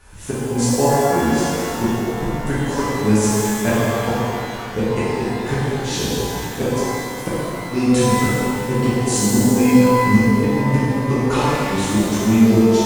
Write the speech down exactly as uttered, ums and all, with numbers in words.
The most always with the quickness and hope, the connection that into the, it gets moving, moving, the colors between